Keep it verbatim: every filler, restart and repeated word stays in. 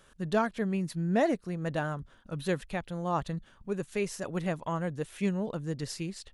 "The doctor means medically, madame," observed Captain Lawton, with a face that would have honored the funeral of the deceased.